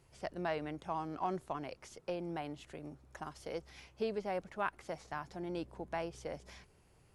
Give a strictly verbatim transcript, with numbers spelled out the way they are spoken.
at the moment on, on phonics in mainstream classes, he was able to access that on an equal basis.